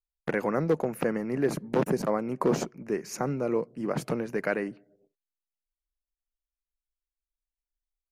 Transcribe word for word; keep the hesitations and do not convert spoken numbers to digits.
pregonando con femeniles voces abanicos de sándalo y bastones de carey.